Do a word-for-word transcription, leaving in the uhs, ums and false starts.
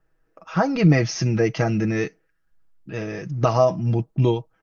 Hangi mevsimde kendini e, daha mutlu